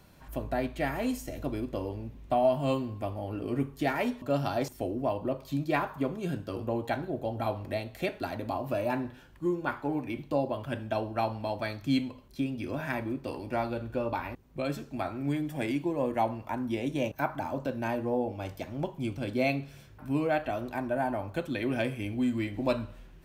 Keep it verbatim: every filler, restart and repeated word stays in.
Phần tay trái sẽ có biểu tượng to hơn và ngọn lửa rực cháy. Cơ thể phủ vào một lớp chiến giáp giống như hình tượng đôi cánh của con rồng đang khép lại để bảo vệ anh. Gương mặt của điểm tô bằng hình đầu rồng màu vàng kim chen giữa hai biểu tượng Dragon cơ bản. Với sức mạnh nguyên thủy của đôi rồng, anh dễ dàng áp đảo tên Nairo mà chẳng mất nhiều thời gian. Vừa ra trận, anh đã ra đòn kết liễu để thể hiện uy quyền của mình.